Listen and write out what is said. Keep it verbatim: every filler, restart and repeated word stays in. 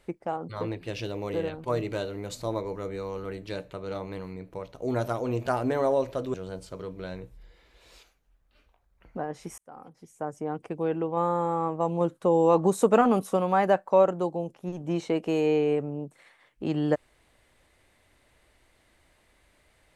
No, a piccante. me piace da morire. Vero? Poi ripeto, il mio stomaco proprio lo rigetta, però a me non mi importa. Una ta- ogni ta- almeno una volta o due senza problemi. Beh, ci sta, ci sta, sì, anche quello va, va molto a gusto, però non sono mai d'accordo con chi dice che mh, il